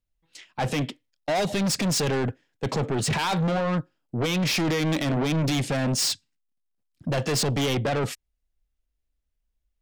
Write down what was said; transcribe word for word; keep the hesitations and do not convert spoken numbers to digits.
I think all things considered, the Clippers have more wing shooting and wing defense, that this will be a better